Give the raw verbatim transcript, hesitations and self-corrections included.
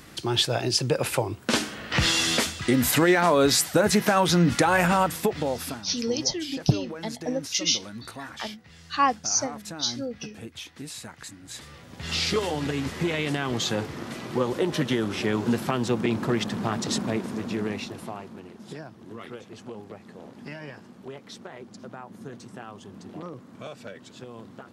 Smash that. It's a bit of fun. In three hours, thirty thousand die-hard football fans. He later became an electrician and had seven children. The pitch is Saxons. Sean, the P A announcer, will introduce you, and the fans will be encouraged to participate for the duration of five minutes. Yeah, right. Create this world record. Yeah, yeah. We expect about thirty thousand today. Whoa. Perfect. So that.